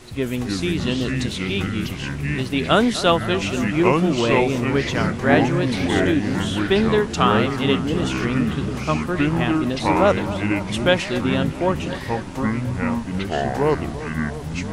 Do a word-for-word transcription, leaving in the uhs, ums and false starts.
Thanksgiving season at Tuskegee is the unselfish and beautiful way in which our graduates and students spend their time in administering to the comfort and happiness of others, especially the unfortunate.